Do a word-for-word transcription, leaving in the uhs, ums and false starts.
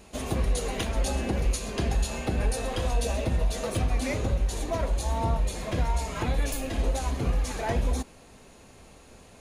సుమారు ఒక అరగంట నుంచి కూడా ఈ డ్రైవ్